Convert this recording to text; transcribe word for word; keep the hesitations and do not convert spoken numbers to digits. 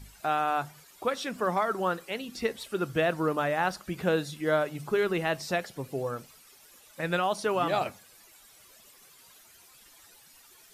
Uh, question for Hard One. Any tips for the bedroom? I ask because you're, uh, you've clearly had sex before. And then also... Um, yeah.